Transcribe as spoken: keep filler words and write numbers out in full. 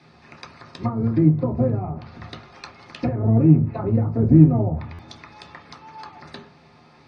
¡Maldito sea! ¡Terroristas y asesinos!